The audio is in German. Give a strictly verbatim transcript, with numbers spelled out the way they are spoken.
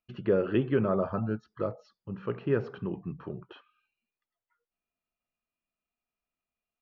Wichtiger regionaler Handelsplatz und Verkehrsknotenpunkt.